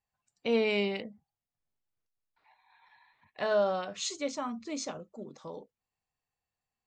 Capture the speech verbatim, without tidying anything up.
诶，呃，世界上最小的骨头，